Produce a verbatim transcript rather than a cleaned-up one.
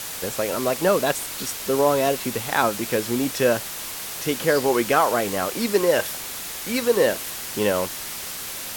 this. Like, I'm like, no, that's just the wrong attitude to have, because we need to take care of what we got right now, even if, even if, you know,